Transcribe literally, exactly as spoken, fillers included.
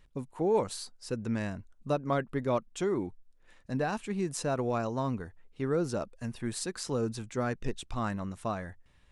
"Of course," said the man, "that might be got too." And after he had sat a while longer, he rose up and threw six loads of dry pitch pine on the fire.